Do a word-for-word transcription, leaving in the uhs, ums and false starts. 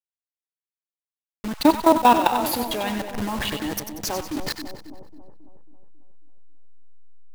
Motoko Baba also joined the promotion as a consultant.